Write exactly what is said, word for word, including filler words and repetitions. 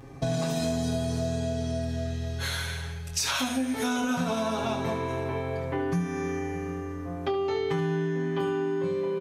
잘 가라.